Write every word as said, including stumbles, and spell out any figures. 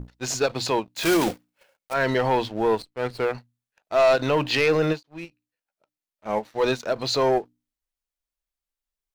This is episode two. I am your host, Will Spencer. Uh, no Jalen this week uh, for this episode.